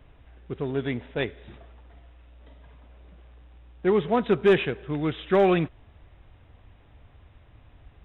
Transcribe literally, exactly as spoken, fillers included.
with a living faith. There was once a bishop who was strolling